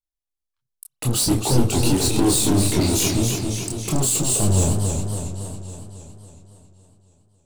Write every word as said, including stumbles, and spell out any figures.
Tous ces contes qui expliquent celui que je suis, tous sont miens.